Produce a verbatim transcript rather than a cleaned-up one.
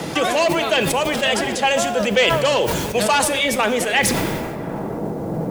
For Britain, for Britain actually challenge you to debate. Go. Mufasa is my mission.